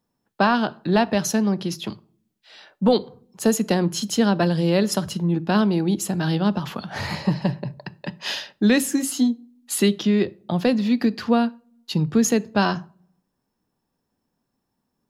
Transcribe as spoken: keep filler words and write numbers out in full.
par la personne en question. Bon, ça c'était un petit tir à balles réelles sorti de nulle part, mais oui, ça m'arrivera parfois. Le souci, c'est que, en fait, vu que toi, tu ne possèdes pas